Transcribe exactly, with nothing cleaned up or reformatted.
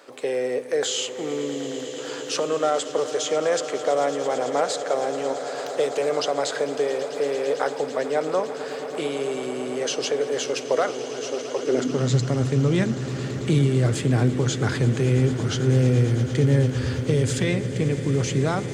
Que es, mmm, son unas procesiones que cada año van a más, cada año eh, tenemos a más gente eh, acompañando y eso, se, eso es por algo, eso es porque las cosas se están haciendo bien y al final pues la gente pues, eh, tiene eh, fe, tiene curiosidad.